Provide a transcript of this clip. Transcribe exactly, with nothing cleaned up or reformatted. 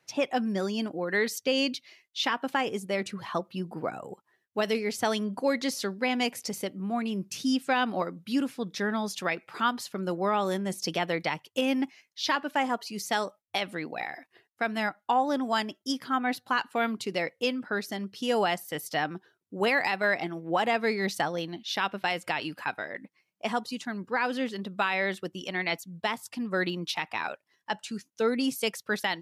hit a million orders stage, Shopify is there to help you grow. Whether you're selling gorgeous ceramics to sip morning tea from or beautiful journals to write prompts from the We're All In This Together deck in, Shopify helps you sell everywhere. From their all-in-one e-commerce platform to their in-person P O S system, wherever and whatever you're selling, Shopify's got you covered. It helps you turn browsers into buyers with the internet's best converting checkout, up to thirty-six percent